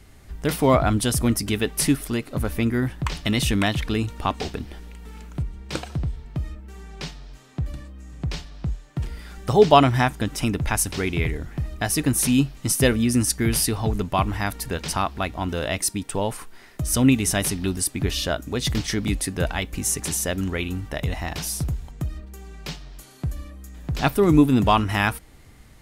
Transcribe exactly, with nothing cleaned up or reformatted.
Therefore, I'm just going to give it two flick of a finger and it should magically pop open. The whole bottom half contained the passive radiator. As you can see, instead of using screws to hold the bottom half to the top like on the X B twelve, Sony decides to glue the speaker shut, which contributes to the I P six seven rating that it has. After removing the bottom half,